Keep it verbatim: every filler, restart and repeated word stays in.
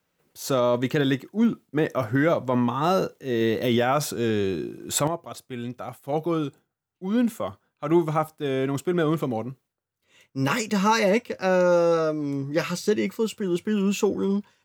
Så vi kan da lægge ud med at høre, hvor meget øh, af jeres øh, sommerbrætspillen, der er foregået udenfor. Har du haft øh, nogle spil med udenfor, Morten? Nej, det har jeg ikke. Uh, jeg har slet ikke fået spillet spil ude i solen.